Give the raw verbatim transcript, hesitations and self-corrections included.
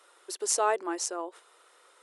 I was beside myself.